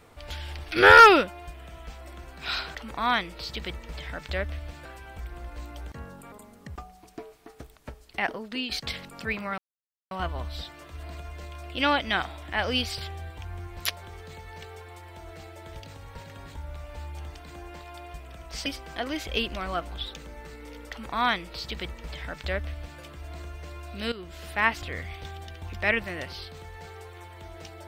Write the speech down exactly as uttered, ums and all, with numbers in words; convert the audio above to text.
No! Come on, stupid herp derp. At least three more levels. You know what? No. At least... At least eight more levels. Come on, stupid herp derp. Move faster. You're better than this.